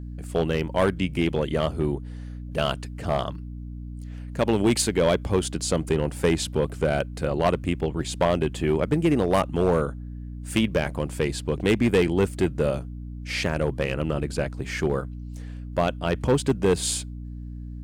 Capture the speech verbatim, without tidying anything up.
My full name, r d gable at yahoo dot com. A couple of weeks ago, I posted something on Facebook that a lot of people responded to. I've been getting a lot more feedback on Facebook. Maybe they lifted the shadow ban. I'm not exactly sure. But I posted this